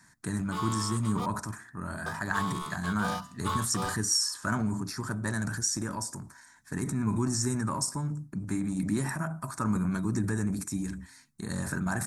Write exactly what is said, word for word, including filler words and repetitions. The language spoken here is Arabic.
كان المجهود الذهني هو اكتر آه، حاجه عندي. يعني انا لقيت نفسي بخس، فانا ما كنتش واخد بالي انا بخس ليه اصلا. فلقيت ان المجهود الذهني ده اصلا بي- بي- بيحرق اكتر من المجهود البدني بكتير. آه، فلما عرفت